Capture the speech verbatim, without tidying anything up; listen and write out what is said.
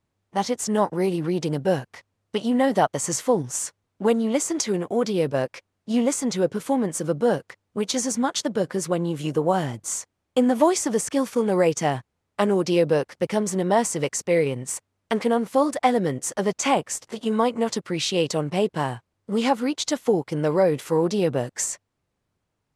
that it's not really reading a book. But you know that this is false. When you listen to an audiobook, you listen to a performance of a book, which is as much the book as when you view the words. In the voice of a skillful narrator, an audiobook becomes an immersive experience and can unfold elements of a text that you might not appreciate on paper. We have reached a fork in the road for audiobooks.